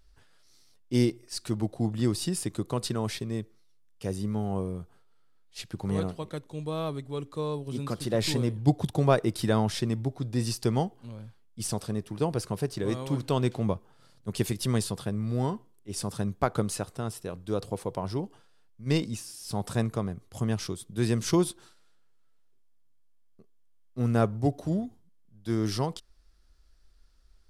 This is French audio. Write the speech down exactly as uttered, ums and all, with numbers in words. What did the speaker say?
Et ce que beaucoup oublient aussi, c'est que quand il a enchaîné quasiment, euh, je ne sais plus combien... Ouais, trois quatre combats avec Volkov, Rosenstruck... Quand il a enchaîné ouais. beaucoup de combats et qu'il a enchaîné beaucoup de désistements, ouais. il s'entraînait tout le temps parce qu'en fait, il avait ouais, tout ouais. le temps des combats. Donc effectivement, il s'entraîne moins et il ne s'entraîne pas comme certains, c'est-à-dire deux à trois fois par jour, mais il s'entraîne quand même, première chose. Deuxième chose, on a beaucoup de gens qui